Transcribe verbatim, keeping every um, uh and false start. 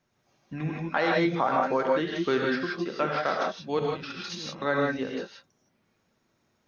Nun eigenverantwortlich für den Schutz ihrer Stadt wurden die Schützen organisiert.